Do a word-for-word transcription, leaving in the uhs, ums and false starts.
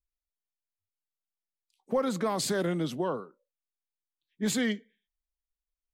What has God said in his word? You see,